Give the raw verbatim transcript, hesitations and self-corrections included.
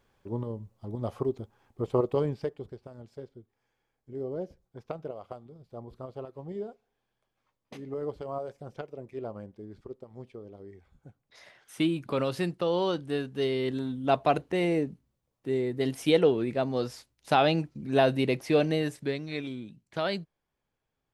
alguno, alguna fruta, pero sobre todo insectos que están en el césped. Y digo, ¿ves? Están trabajando, están buscándose la comida y luego se van a descansar tranquilamente y disfrutan mucho de la vida. Sí, conocen todo desde el- la parte de- del cielo, digamos, saben las direcciones, ven el, saben